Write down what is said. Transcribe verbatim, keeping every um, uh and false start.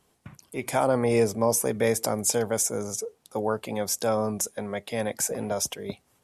Economy is mostly based on services, the working of stones and mechanics industry.